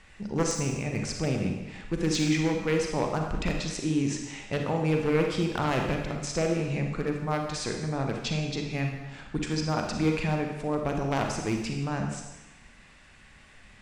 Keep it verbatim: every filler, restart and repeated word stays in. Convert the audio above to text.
listening and explaining with his usual graceful, unpretentious ease, and only a very keen eye bent on studying him could have marked a certain amount of change in him, which was not to be accounted for by the lapse of eighteen months.